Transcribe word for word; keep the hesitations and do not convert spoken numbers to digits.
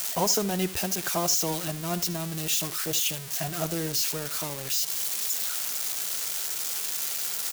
Also, many Pentecostal and non-denominational Christian and others wear collars.